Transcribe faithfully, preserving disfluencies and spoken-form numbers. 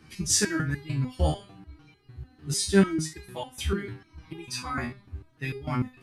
Consider it being a hole. The stones could fall through any time they wanted.